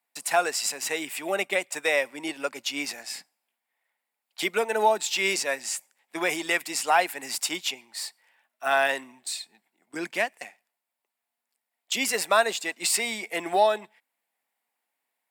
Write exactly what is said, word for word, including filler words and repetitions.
to tell us, he says, hey, if you want to get to there, we need to look at Jesus. Keep looking towards Jesus, the way he lived his life and his teachings, and we'll get there. Jesus managed it. You see, in one